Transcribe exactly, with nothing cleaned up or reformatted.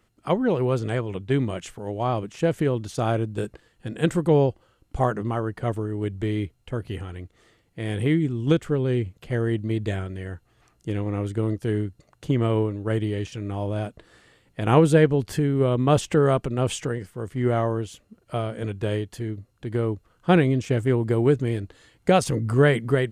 I really wasn't able to do much for a while, but Sheffield decided that an integral part of my recovery would be turkey hunting. And he literally carried me down there, you know, when I was going through chemo and radiation and all that. And I was able to uh, muster up enough strength for a few hours uh, in a day to, to go hunting, and Sheffield would go with me, and got some great, great